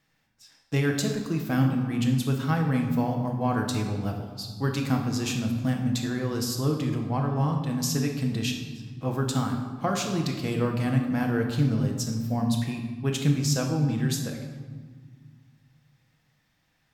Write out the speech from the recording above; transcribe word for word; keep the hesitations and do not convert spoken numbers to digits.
They are typically found in regions with high rainfall or water table levels, where decomposition of plant material is slow due to waterlogged and acidic conditions. Over time, partially decayed organic matter accumulates and forms peat, which can be several meters thick.